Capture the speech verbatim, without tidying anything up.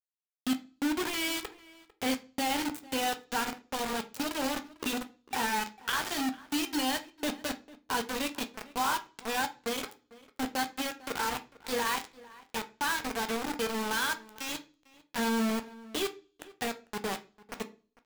die pure Essenz der Transformation in äh, allen Sinnen, also wirklich wortwörtlich, und das wirst du auch gleich erfahren, warum den Martin ähm, ist, äh, oder